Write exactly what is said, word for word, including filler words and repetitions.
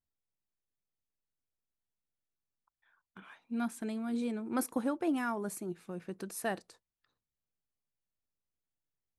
Ai, nossa, nem imagino. Mas correu bem a aula, assim, foi, foi tudo certo.